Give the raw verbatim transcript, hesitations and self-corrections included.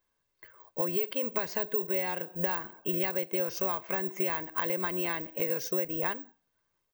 Horiekin pasatu behar da hilabete osoa Frantzian, Alemanian edo Suedian?